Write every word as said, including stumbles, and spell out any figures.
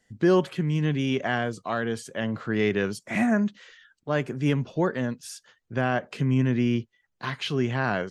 build community as artists and creatives, and like the importance that community actually has.